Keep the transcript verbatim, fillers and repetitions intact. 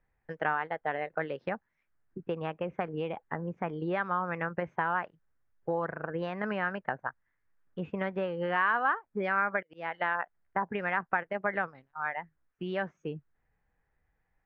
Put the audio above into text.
entraba a la tarde al colegio y tenía que salir, a mi salida más o menos empezaba y corriendo me iba a mi casa. Y si no llegaba, yo ya me perdía la- las primeras partes por lo menos, ahora sí o sí.